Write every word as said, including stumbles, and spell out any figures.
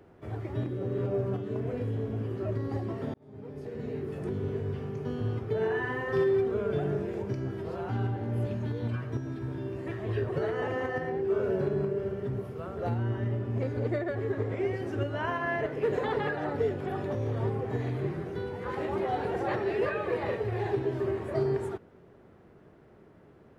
Into the light.